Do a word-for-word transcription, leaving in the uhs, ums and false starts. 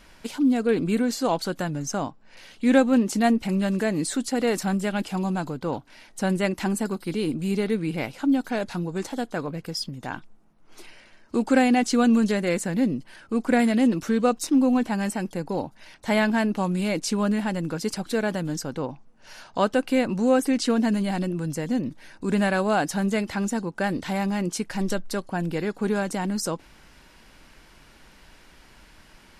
협력을 미룰 수 없었다면서 유럽은 지난 백 년간 수차례 전쟁을 경험하고도 전쟁 당사국끼리 미래를 위해 협력할 방법을 찾았다고 밝혔습니다. 우크라이나 지원 문제에 대해서는 우크라이나는 불법 침공을 당한 상태고 다양한 범위의 지원을 하는 것이 적절하다면서도 어떻게 무엇을 지원하느냐 하는 문제는 우리나라와 전쟁 당사국 간 다양한 직간접적 관계를 고려하지 않을 수 없다.